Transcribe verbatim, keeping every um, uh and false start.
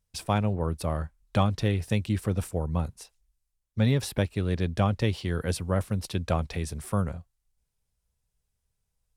His final words are, "Dante, thank you for the four months." Many have speculated Dante here as a reference to Dante's Inferno.